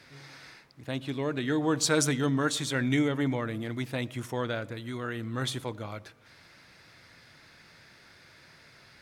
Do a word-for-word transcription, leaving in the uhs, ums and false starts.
We thank you, Lord, that your word says that your mercies are new every morning, and we thank you for that, that you are a merciful God.